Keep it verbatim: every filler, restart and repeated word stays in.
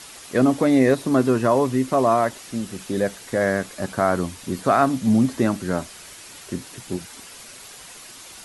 Eu não conheço, mas eu já ouvi falar que sim, que o Chile é, que é, é caro. Isso há muito tempo já. Que, tipo,